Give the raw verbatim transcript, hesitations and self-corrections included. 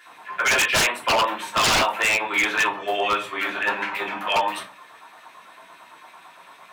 a bit of a James Bond style thing. We use it in wars, we use it in, in bombs.